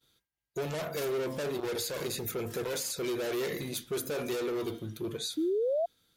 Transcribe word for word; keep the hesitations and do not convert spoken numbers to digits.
Una Europa diversa y sin fronteras, solidaria y dispuesta al diálogo de culturas.